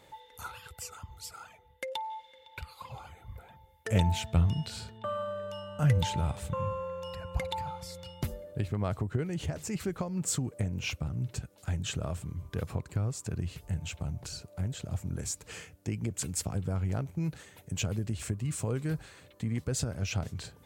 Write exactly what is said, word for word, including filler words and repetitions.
Achtsam sein. Träumen. Entspannt. Einschlafen. Der Podcast. Ich bin Marco König. Herzlich willkommen zu Entspannt Einschlafen. Der Podcast, der dich entspannt einschlafen lässt. Den gibt's in zwei Varianten. Entscheide dich für die Folge, die dir besser erscheint.